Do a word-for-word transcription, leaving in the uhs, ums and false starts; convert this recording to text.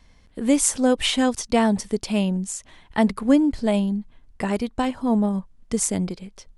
This slope shelved down to the Thames, and Gwynplaine, guided by Homo, descended it.